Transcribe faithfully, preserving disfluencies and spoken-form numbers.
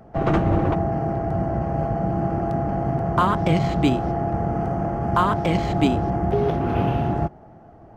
A F B A F B